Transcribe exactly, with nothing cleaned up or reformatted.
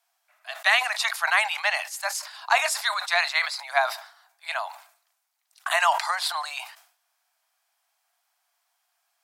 Banging a chick for ninety minutes. That's, I guess if you're with Janet Jameson, you have, you know, I know personally,